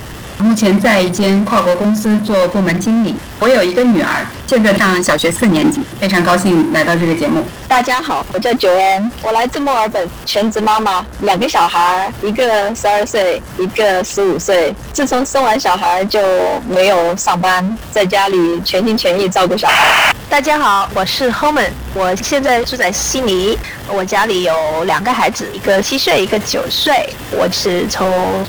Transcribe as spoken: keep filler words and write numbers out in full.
目前在一间跨国公司做部门经理。我有一个女儿，现在上小学四年级，非常高兴来到这个节目。大家好，我叫 Joanne， 我来自墨尔本，全职妈妈，两个小孩，一个十二岁，一个十五岁。自从生完小孩就没有上班，在家里全心全意照顾小孩。大家好，我是 Homan， 我现在住在悉尼，我家里有两个孩子，一个七岁，一个九岁。我是从